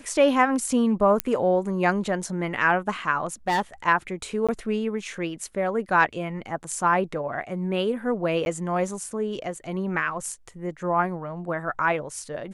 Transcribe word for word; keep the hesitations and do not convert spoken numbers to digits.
Next day, having seen both the old and young gentlemen out of the house, Beth, after two or three retreats, fairly got in at the side door and made her way as noiselessly as any mouse to the drawing-room where her idol stood.